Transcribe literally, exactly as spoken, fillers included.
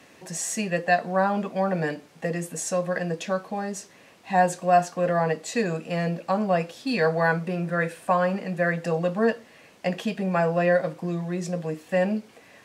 To see that that round ornament that is the silver and the turquoise has glass glitter on it too, and unlike here where I'm being very fine and very deliberate and keeping my layer of glue reasonably thin,